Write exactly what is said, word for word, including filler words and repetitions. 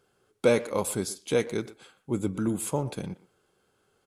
Back of his jacket with a blue fountain.